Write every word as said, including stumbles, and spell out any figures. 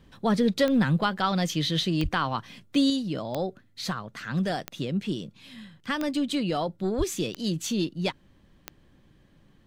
哇，这个蒸南瓜糕呢，其实是一道啊低油少糖的甜品，它呢就具有补血益气养